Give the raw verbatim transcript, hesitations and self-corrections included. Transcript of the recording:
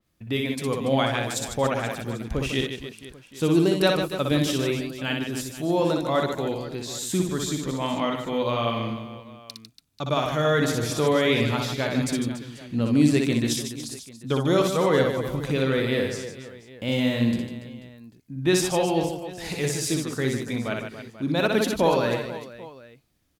dig into it more. I had to support. I had to really push it. So we linked up eventually, and I did this full-length article, this super, super long article um, about her and her story and how she got into, you know, music and just the real story of, of who Kayla Ray is. And this whole, it's a super crazy thing about it. We met up at Chipotle,